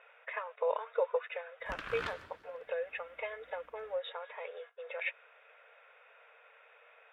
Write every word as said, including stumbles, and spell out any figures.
靠保安局局長及飛行服務隊總監就工會所提意見作出